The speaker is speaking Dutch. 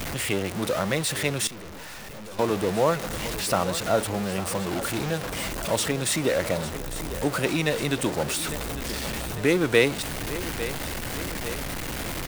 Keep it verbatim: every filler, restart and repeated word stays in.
regering moet de Armeense genocide en de Holodomor, Stalins uithongering van de Oekraïne, als genocide erkennen. Oekraïne in de toekomst. B B B